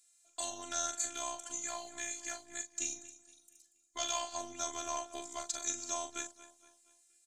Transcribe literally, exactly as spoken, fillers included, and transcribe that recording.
آنا الی قیام یوم الدین ولا حول ولا قوة الا بالله.